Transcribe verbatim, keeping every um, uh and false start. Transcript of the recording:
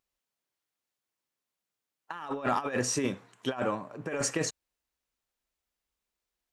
Ah, bueno, a ver, sí, claro, pero es que